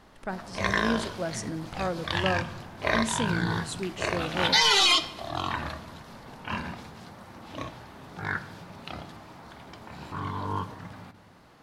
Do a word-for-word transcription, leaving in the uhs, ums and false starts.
practicing a music lesson in the parlor below, and singing in a sweet, shrill voice.